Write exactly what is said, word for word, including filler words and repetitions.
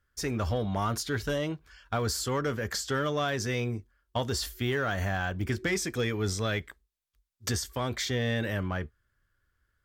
the whole monster thing, I was sort of externalizing all this fear I had, because basically it was like dysfunction and my